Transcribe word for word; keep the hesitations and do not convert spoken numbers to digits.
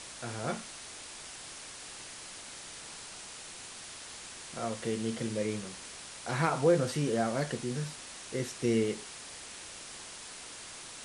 Ajá. Ah, ok, níquel merino. Ajá, bueno, sí, ahora que piensas, este,